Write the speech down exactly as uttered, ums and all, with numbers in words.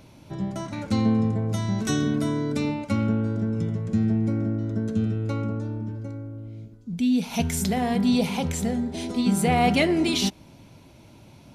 Die Häcksler, die häckseln, die sägen, die